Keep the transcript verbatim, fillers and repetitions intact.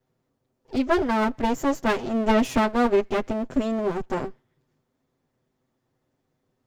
Even now, places like India struggle with getting clean water.